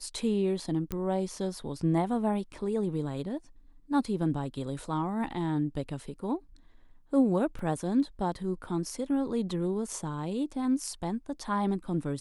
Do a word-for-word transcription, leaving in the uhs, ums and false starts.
tears and embraces was never very clearly related, not even by Gilliflower and Becafico, who were present but who considerately drew aside and spent the time in conversation